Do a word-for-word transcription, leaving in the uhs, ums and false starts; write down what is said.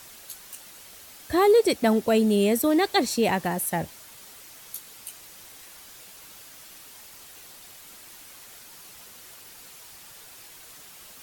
Khalidu Ɗanƙwai ne ya zo na ƙarshe a gasar.